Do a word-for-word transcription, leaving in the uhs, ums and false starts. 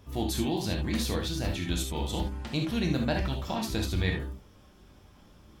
Full tools and resources at your disposal, including the medical cost estimator.